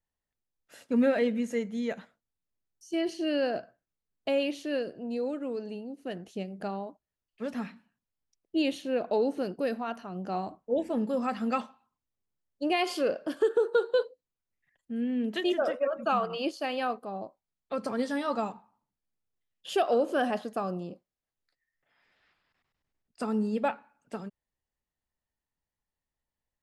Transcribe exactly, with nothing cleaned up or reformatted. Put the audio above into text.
有没有 A B C D 呀、先是 A 是牛乳磷粉甜糕不是它，，B 是藕粉桂花糖糕，藕粉桂花糖糕。应该是 嗯，这 D 这这个有有枣泥山药糕，哦，枣泥山药糕，是藕粉还是枣泥？枣泥吧，枣